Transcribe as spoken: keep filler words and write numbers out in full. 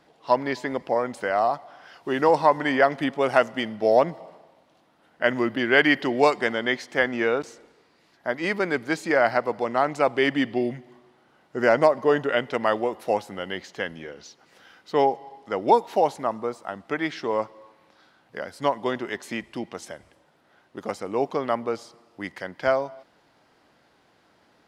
how many Singaporeans there are. We know how many young people have been born and will be ready to work in the next ten years. And even if this year I have a bonanza baby boom, they are not going to enter my workforce in the next ten years. So the workforce numbers, I'm pretty sure, yeah, it's not going to exceed two percent. Because the local numbers, we can tell,